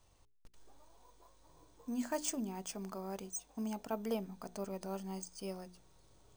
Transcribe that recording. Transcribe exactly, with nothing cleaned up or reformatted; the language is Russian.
не хочу ни о чем говорить у меня проблема которую я должна сделать